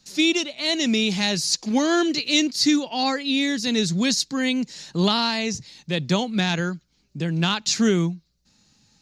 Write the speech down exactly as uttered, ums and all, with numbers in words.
defeated enemy has squirmed into our ears and is whispering lies that don't matter. They're not true.